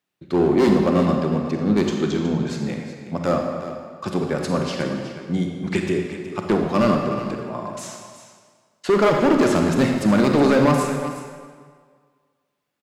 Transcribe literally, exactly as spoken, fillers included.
と良いのかななんて思っているので、ちょっと自分をですね、また家族で集まる機会に向けて買っておこうかななんて思っております。それからフォルテさんですね、いつもありがとうございます。